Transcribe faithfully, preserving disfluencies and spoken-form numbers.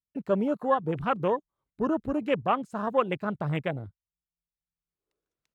ᱠᱟᱹᱢᱤᱭᱟᱹ ᱠᱚᱣᱟᱜ ᱵᱮᱵᱚᱦᱟᱨ ᱫᱚ ᱯᱩᱨᱟᱹᱯᱩᱨᱤ ᱜᱮ ᱵᱟᱝ ᱥᱟᱦᱟᱣᱚᱜ ᱞᱮᱠᱟᱱ ᱛᱟᱦᱮᱸ ᱠᱟᱱᱟ ᱾